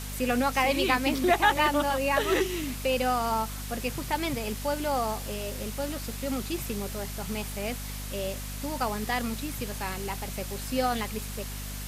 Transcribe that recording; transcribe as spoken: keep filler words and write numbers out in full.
decirlo no académicamente sí, claro. hablando, digamos, pero porque justamente el pueblo eh, el pueblo sufrió muchísimo todos estos meses, eh, tuvo que aguantar muchísimo, o sea, la persecución, la crisis